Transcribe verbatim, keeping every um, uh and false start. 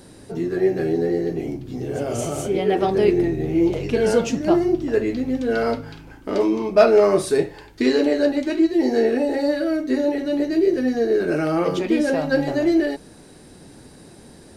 C'est un avant d'œil que, que les autres jouent pas. Balancer. C'est joli ça.